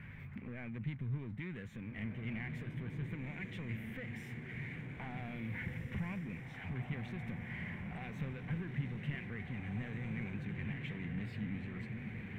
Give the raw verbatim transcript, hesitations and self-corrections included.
uh, the people who will do this and, and gain access to a system will actually fix um, problems with your system uh, so that other people can't break in and they're the only ones who can actually misuse or